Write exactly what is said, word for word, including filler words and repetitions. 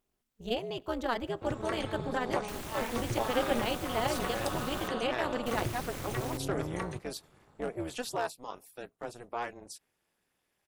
ஏன் நீ கொஞ்சம் அதிக பொறுப்போட இருக்கக்கூடாது? குடிச்ச பிறகு நைட்ல எப்பவும் வீட்டுக்கு லேட்டா வருகிறாய். I want to start with you because you know it was just last month that President Biden's